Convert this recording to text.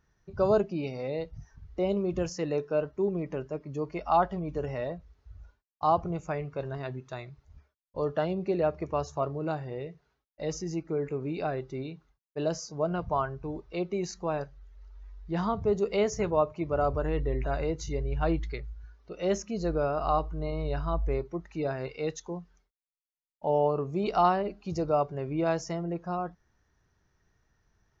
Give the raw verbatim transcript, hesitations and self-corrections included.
Cover किए हैं ten metre से लेकर टू मीटर तक, जो कि आठ मीटर है, आपने फाइंड करना है अभी टाइम। और टाइम के लिए आपके पास फार्मूला है S is equal to we I T plus one upon two A T square. यहाँ पे जो एस है वो आपकी बराबर है डेल्टा एच यानी हाइट के, तो एस की जगह आपने यहाँ पे पुट किया है एच को, और वी आई की जगह आपने वी आई सेम लिखा,